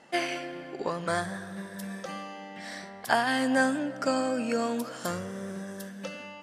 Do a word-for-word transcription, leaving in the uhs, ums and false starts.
我们爱能够永恒。